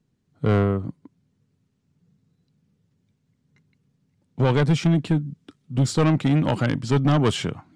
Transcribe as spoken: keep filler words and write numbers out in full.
واقعیتش اینه که دوست دارم که این آخرین اپیزود نباشه،